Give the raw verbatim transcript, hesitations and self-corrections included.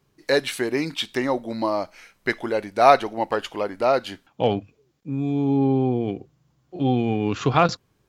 é diferente? Tem alguma peculiaridade, alguma particularidade? Ó, oh, o, o churrasco